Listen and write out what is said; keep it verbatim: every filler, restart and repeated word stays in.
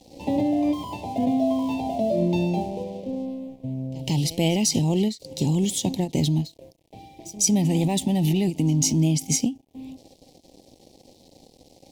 Καλησπέρα σε όλες και όλους τους ακροατές μας. Σήμερα θα διαβάσουμε ένα βιβλίο για την ενσυναίσθηση